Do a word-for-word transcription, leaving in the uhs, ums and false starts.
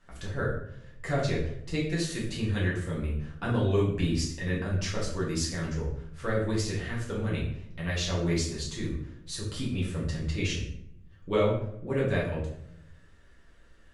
To her, "Katya, take this fifteen hundred from me. I'm a low beast and an untrustworthy scoundrel, for I've wasted half the money, and I shall waste this too, so keep me from temptation." "Well, what of that, Alt?"